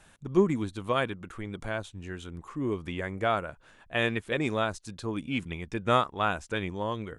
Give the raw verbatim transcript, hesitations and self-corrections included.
The booty was divided between the passengers and crew of the jangada, and if any lasted till the evening, it did not last any longer.